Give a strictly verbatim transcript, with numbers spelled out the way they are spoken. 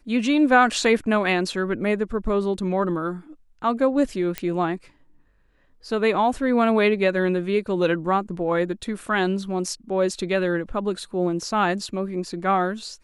Eugene vouchsafed no answer, but made the proposal to Mortimer. "I'll go with you, if you like." So they all three went away together in the vehicle that had brought the boy, the two friends, once boys together at a public school inside, smoking cigars,